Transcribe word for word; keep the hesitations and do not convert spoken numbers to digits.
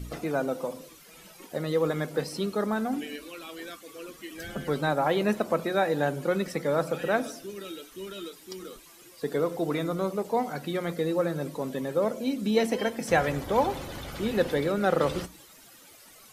Partida, loco. Ahí me llevo el M P cinco, hermano. Pues nada, ahí en esta partida el Antronic se quedó hasta atrás. Se quedó cubriéndonos, loco. Aquí yo me quedé igual en el contenedor. Y vi a ese crack que se aventó. Y le pegué una rojita.